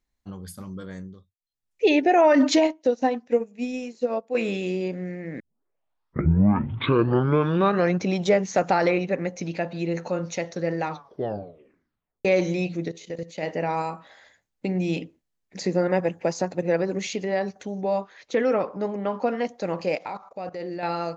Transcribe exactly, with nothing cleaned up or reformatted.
che stanno bevendo. Sì, però il getto, sai, improvviso, poi mh, cioè, non, non- non hanno l'intelligenza tale che gli permette di capire il concetto dell'acqua, che è liquido, eccetera, eccetera. Quindi, secondo me, per questo, anche perché la vedono uscire dal tubo, cioè loro non, non connettono che acqua del